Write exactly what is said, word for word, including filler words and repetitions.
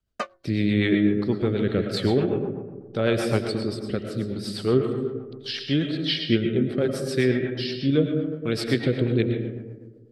Die Gruppe Relegation, da ist halt so, dass Platz sieben bis zwölf spielt, die spielen ebenfalls zehn Spiele und es geht halt um den